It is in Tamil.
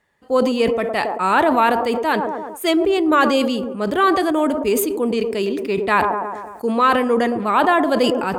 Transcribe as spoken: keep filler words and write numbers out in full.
போது ஏற்பட்ட ஆரவாரத்தை தான் செம்பியன் மாதேவி மதுராந்தகனோடு பேசிக் கொண்டிருக்கையில் கேட்டார். குமாரனுடன் வாதாடுவதை